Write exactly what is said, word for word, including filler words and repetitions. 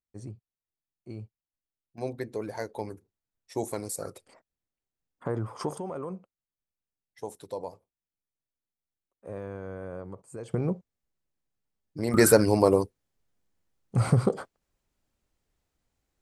زي ايه؟ ممكن تقول لي حاجة كوميدي. شوف انا ساعتها. حلو، شفتهم الون. شفته طبعا. آه، ما بتزهقش منه. مين بيزهق من هما لون؟